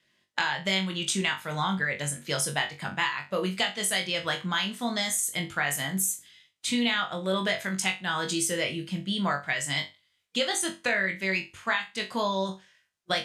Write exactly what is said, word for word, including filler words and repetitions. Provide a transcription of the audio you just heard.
uh, then when you tune out for longer, it doesn't feel so bad to come back. But we've got this idea of like mindfulness and presence. Tune out a little bit from technology so that you can be more present. Give us a third very practical, like